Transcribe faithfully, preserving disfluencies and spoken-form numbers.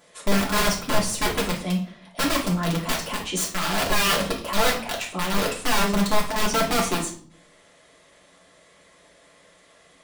Their eyes pierce through everything. Everything I look at catches fire, or if it cannot catch fire, it falls into a thousand pieces.